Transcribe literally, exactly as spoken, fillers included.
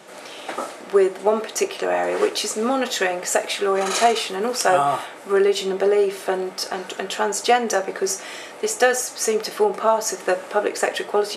with one particular area, which is monitoring sexual orientation and also ah. religion and belief and, and, and transgender, because this does seem to form part of the public sector equality